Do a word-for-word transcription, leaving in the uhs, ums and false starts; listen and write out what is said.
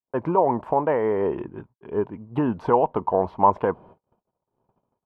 ett långt från det ett Guds återkomst man ska